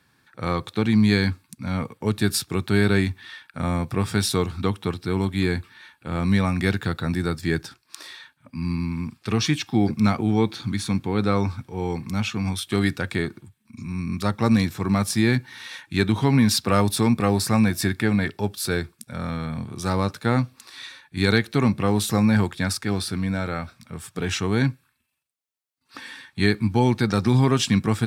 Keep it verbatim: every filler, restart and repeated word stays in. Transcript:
ktorým je otec protojerej profesor, doktor teológie Milan Gerka, kandidát vied. Trošičku na úvod by som povedal o našom hosťovi také základné informácie. Je duchovným správcom pravoslavnej cirkevnej obce Závatka, je rektorom pravoslavného kňazského seminára v Prešove, je, bol teda dlhoročným